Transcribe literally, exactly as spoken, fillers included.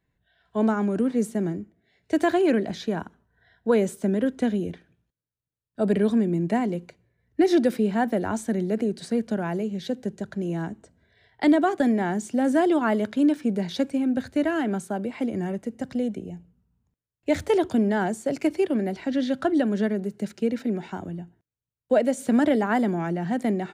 ومع مرور الزمن تتغير الأشياء ويستمر التغيير. وبالرغم من ذلك نجد في هذا العصر الذي تسيطر عليه شتى التقنيات أن بعض الناس لا زالوا عالقين في دهشتهم باختراع مصابيح الإنارة التقليدية. يختلق الناس الكثير من الحجج قبل مجرد التفكير في المحاولة، وإذا استمر العالم على هذا النحو